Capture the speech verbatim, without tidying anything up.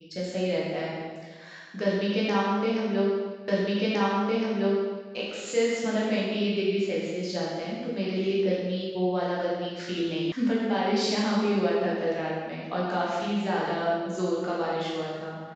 जैसा ही रहता है। गर्मी के नाम पे हम लोग गर्मी के नाम पे हम लोग एक्सेस मतलब अट्ठाईस डिग्री सेल्सियस जाते हैं, तो मेरे लिए गर्मी वो वाला गर्मी फ़ील नहीं है। बट बारिश यहाँ भी हुआ था कल रात में और काफ़ी ज़्यादा ज़ोर का बारिश हुआ था।